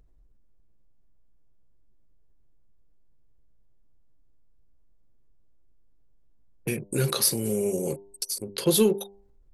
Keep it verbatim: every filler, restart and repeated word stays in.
え、なんかその、その途上